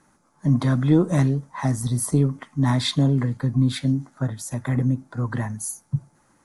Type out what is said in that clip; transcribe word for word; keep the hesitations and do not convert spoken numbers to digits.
W L has received national recognition for its academic programs.